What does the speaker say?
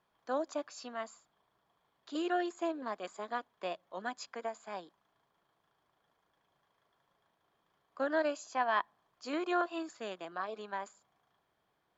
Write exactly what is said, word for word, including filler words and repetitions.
到着します。黄色い線まで下がってお待ちください。この列車はじゅう両編成で参ります。